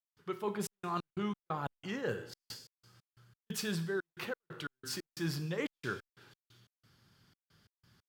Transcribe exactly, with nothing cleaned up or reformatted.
but focusing on who God is. It's his very character. It's his nature.